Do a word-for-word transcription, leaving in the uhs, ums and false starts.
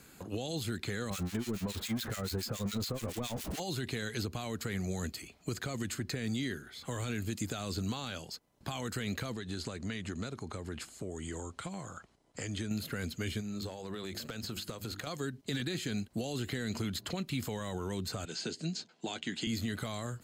Walser Care on new and most used cars they sell in Minnesota. Well, Walser Care is a powertrain warranty with coverage for ten years or one hundred fifty thousand miles. Powertrain coverage is like major medical coverage for your car. Engines, transmissions, all the really expensive stuff is covered. In addition, Walser Care includes twenty-four hour roadside assistance, lock your keys in your car,